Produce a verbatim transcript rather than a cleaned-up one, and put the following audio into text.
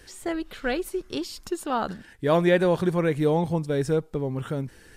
So wie crazy ist das, Mann? Ja, und jeder, der ein bisschen von der Region kommt, weiss etwa, wo wir können